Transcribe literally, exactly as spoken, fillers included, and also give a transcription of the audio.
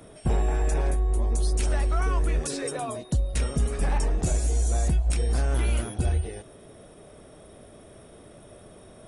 That grown people shit though.